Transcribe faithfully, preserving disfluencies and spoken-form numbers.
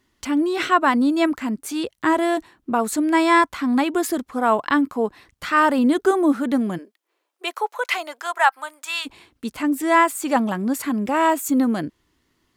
बिथांनि हाबानि नेमखान्थि आरो बाउसोमनाया थांनाय बोसोरफोराव आंखौ थारैनो गोमोहोदोंमोन। बेखौ फोथायनो गोब्राबमोन दि बिथांजोआ सिगांलांनो सानगासिनोमोन!